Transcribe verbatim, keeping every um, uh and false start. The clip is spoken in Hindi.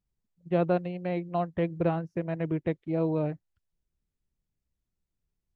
ज़्यादा नहीं, मैं एक नॉन टेक ब्रांच से मैंने बीटेक किया हुआ है।